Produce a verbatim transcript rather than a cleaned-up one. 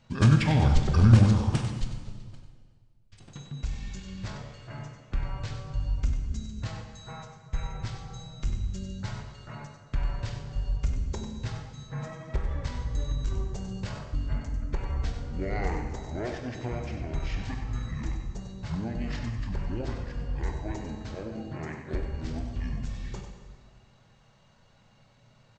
Anytime, anywhere. Live, Roswell's Console on Civic Media. You're listening to Mornings with Pat Wetzel, followed by All Four News.